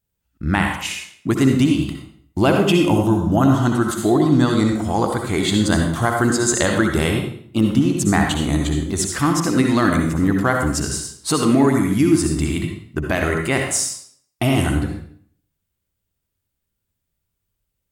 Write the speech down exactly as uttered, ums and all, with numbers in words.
Match with Indeed. Leveraging over one hundred forty million qualifications and preferences every day, Indeed's matching engine is constantly learning from your preferences. So the more you use Indeed, the better it gets. And